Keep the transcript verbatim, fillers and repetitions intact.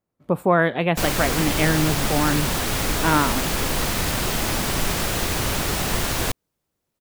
before, I guess, like right when Aaron was born. Um,